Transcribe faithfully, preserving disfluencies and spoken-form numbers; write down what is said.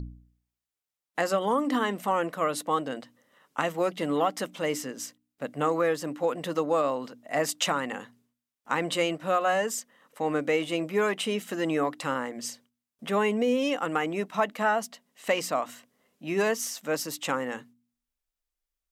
As a long-time foreign correspondent, I've worked in lots of places, but nowhere as important to the world as China. I'm Jane Perlez, former Beijing bureau chief for the New York Times. Join me on my new podcast, Face Off, U S versus China.